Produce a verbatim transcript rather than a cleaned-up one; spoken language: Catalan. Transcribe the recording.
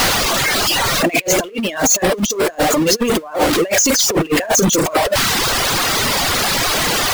En aquesta línia s'ha consultat, com és habitual, lèxics publicats en suport.